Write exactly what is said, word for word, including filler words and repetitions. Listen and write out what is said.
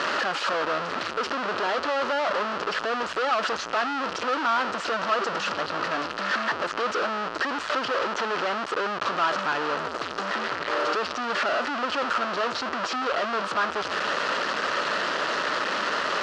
Tastfolge. Ich bin Begleithäuser und ich freue mich sehr auf das spannende Thema, das wir heute besprechen können. Es geht um künstliche Intelligenz im Privatradio. Durch die Veröffentlichung von ChatGPT Ende zwanzig